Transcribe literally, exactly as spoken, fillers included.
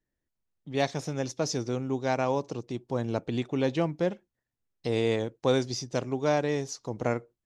Viajas en el espacio de un lugar a otro, tipo en la película Jumper, eh, puedes visitar lugares, comprar